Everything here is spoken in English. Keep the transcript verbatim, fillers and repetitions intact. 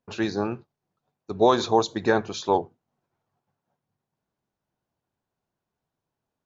reason, the boy's horse began to slow.